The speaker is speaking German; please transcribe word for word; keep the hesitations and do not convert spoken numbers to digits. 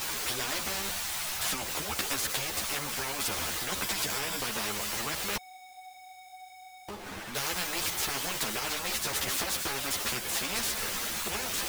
Bleibe so gut es geht im Browser. Logge dich ein bei deinem Webmail. Lade nichts herunter, lade nichts auf die Festplatte des P Cs und